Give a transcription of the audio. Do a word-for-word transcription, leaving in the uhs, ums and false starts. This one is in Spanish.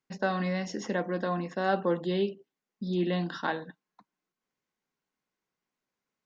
estadounidense será protagonizada por Jake Gyllenhaal.